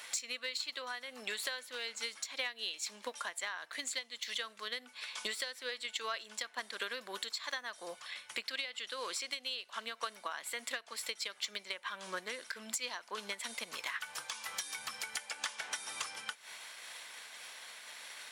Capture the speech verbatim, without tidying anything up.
진입을 시도하는 뉴사우스웨일즈 차량이 증폭하자 퀸즐랜드 주정부는 뉴사우스웨일즈주와 인접한 도로를 모두 차단하고 빅토리아주도 시드니 광역권과 센트럴 코스트 지역 주민들의 방문을 금지하고 있는 상태입니다.